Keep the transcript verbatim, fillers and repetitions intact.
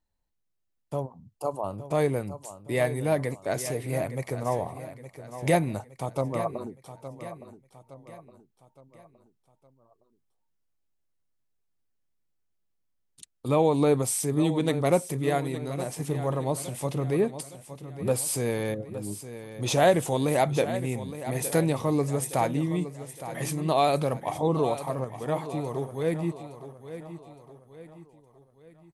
طبعا طبعا تايلاند يعني، لا جنوب آسيا فيها أماكن روعة. جنة تعتبر على الأرض. لا والله، بس بيني وبينك برتب يعني إن أنا أسافر بره مصر الفترة ديت. بس آه، مش عارف والله أبدأ منين، مستني أخلص بس تعليمي بحيث إن أنا أقدر أبقى حر وأتحرك براحتي وأروح وأجي.